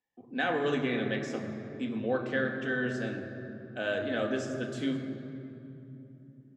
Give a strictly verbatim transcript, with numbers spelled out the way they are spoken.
Now we're really getting to make some even more characters, and uh, you know, this is the two